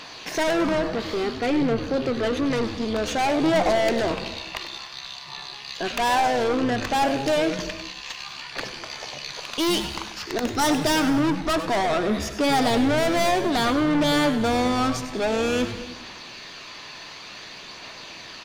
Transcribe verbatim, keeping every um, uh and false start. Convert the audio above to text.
Porque acá hay una foto, parece un anquilosaurio o no. Acá en una parte. Y nos falta muy poco. Nos queda la nueve, la una, dos, tres.